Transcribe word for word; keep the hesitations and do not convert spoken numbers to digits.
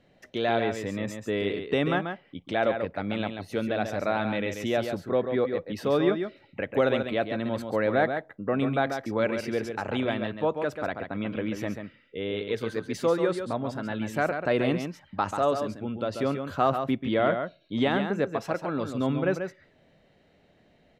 claves en este tema y claro que también la posición de la cerrada merecía su propio episodio. Recuerden que ya tenemos quarterback, running backs y wide receivers arriba en el podcast para que también revisen eh, esos episodios. Vamos a analizar tight ends basados en puntuación half P P R. Y ya antes de pasar con los nombres,